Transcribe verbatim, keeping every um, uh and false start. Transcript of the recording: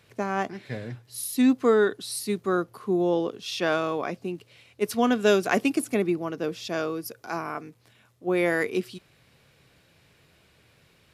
that. Okay. Super, super cool show. I think it's one of those, I think it's going to be one of those shows um, where if you